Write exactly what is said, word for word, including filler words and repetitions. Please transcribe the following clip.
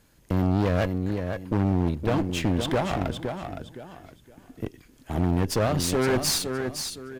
And yet, and yet when we don't when choose we don't God, choose God, God, it, I mean, it's us, or it's, or it's, or